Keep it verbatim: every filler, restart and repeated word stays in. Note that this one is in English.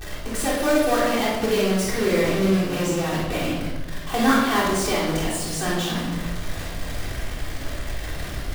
except for a fortnight at the beginning of his career in the New Asiatic Bank, had not had to stand the test of sunshine.